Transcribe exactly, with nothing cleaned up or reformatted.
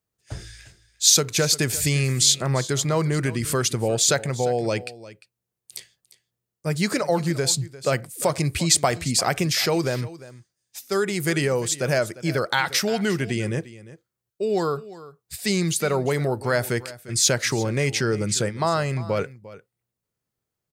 suggestive themes. I'm like, there's no nudity, first of all. Second of all, like, like you can argue this like fucking piece by piece. I can show them thirty videos that have either actual nudity in it or themes that are way more graphic and sexual in nature than, say, mine, but